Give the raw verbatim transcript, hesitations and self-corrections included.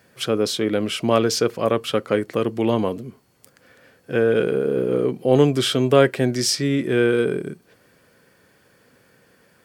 Arapçada söylemiş. Maalesef Arapça kayıtları bulamadım. Ee, onun dışında kendisi e,